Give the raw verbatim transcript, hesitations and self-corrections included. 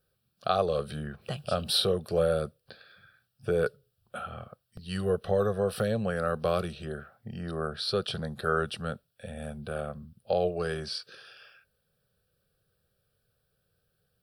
I love you. Thank you. I'm so glad that uh, you are part of our family and our body here. You are such an encouragement, and um, always